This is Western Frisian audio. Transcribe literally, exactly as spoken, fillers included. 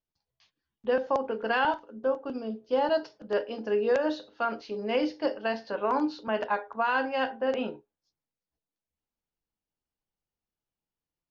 De fotograaf dokumintearret de ynterieurs fan Sjineeske restaurants mei de akwaria deryn.